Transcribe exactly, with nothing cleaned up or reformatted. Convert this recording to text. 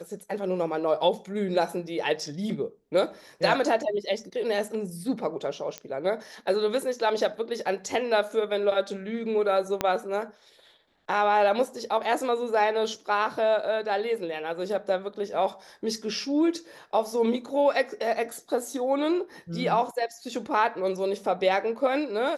das jetzt einfach nur noch mal neu aufblühen lassen, die alte Liebe, ne? Ja. Damit hat er mich echt gekriegt und er ist ein super guter Schauspieler, ne? Also, du wirst nicht glauben, ich habe wirklich Antennen dafür, wenn Leute lügen oder sowas, ne? Aber da musste ich auch erst mal so seine Sprache äh, da lesen lernen. Also ich habe da wirklich auch mich geschult auf so Mikroexpressionen, die Mhm. auch selbst Psychopathen und so nicht verbergen können, ne?